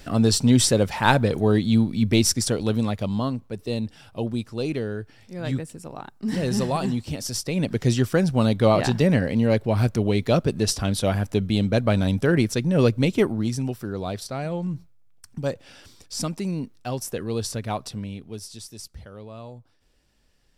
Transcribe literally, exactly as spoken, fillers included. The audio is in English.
on this new set of habit where you you basically start living like a monk, but then a week later you're like, you, this is a lot. Yeah, it's a lot, and you can't sustain it because your friends want to go out yeah. to dinner, and you're like, well, I have to wake up at this time, so I have to be in bed by nine thirty. It's like, no, like make it reasonable for your lifestyle. But something else that really stuck out to me was just this parallel